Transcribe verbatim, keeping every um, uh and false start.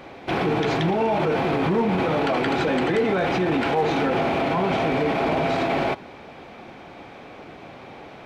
With the small but the room, uh, well, we say radioactivity pulses are monstrous big pulse.